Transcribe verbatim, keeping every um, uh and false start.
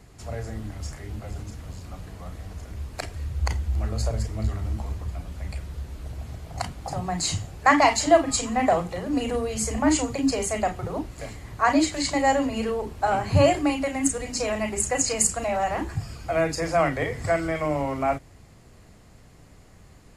Surprising screen presence మళ్ళీసారి cinema చూడాలని కోరుకుంటున్నాను. Thank you so much. నాకు యాక్చువల్లీ ఒక చిన్న డౌట్, మీరు ఈ సినిమా షూటింగ్ చేసేటప్పుడు అనీష్ కృష్ణ గారు మీరు హెయిర్ మెయింటెనెన్స్ గురించి ఏమైనా డిస్కస్ చేసుకునేవారా? చేసామండి, కానీ నేను నా